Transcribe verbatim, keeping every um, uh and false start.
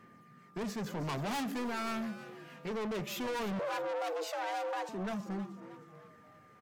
This is for my wife and I. They're going to make sure and nothing.